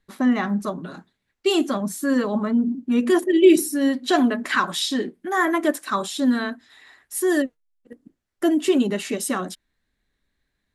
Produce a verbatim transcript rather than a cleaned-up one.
分两种的。第一种是我们有一个是律师证的考试，那那个考试呢是根据你的学校的